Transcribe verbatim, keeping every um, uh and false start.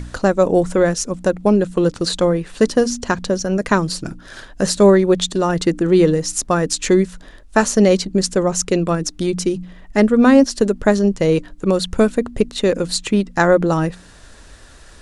clever authoress of that wonderful little story Flitters, Tatters and the Counsellor, a story which delighted the realists by its truth, fascinated Mister Ruskin by its beauty, and remains to the present day the most perfect picture of street Arab life.